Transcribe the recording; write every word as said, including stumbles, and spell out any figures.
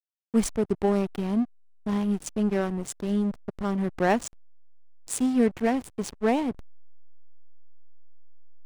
whispered the boy again, laying his finger on the stain upon her breast. "See, your dress is red."